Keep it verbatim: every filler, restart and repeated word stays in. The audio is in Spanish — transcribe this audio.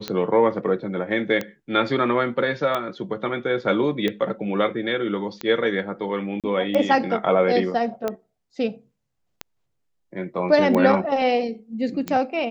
se lo roban, se aprovechan de la gente. Nace una nueva empresa supuestamente de salud y es para acumular dinero y luego cierra y deja a todo el mundo ahí en- Exacto, a la deriva. exacto. Sí. Por Entonces, ejemplo, bueno, eh, yo he escuchado que